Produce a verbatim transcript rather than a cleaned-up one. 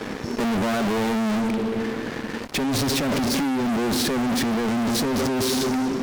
in the Bible. Genesis chapter three and verse seven to eleven, it says this: